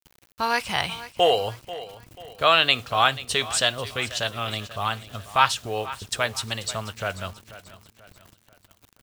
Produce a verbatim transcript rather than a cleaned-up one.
Oh, okay. Or go on an incline, two percent or three percent on an incline, and fast walk for twenty minutes on the treadmill.